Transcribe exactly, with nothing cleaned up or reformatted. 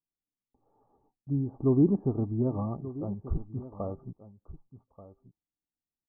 Die slowenische Riviera ist ein Küstenstreifen.